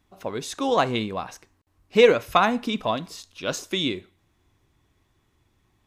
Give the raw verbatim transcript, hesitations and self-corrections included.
for a school, I hear you ask? Here are five key points just for you.